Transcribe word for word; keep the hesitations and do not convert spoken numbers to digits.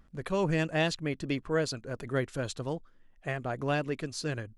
The Kohen asked me to be present at the great festival, and I gladly consented.